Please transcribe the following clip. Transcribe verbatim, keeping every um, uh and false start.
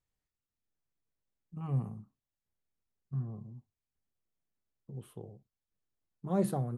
うん、うん、そうそう。舞さんは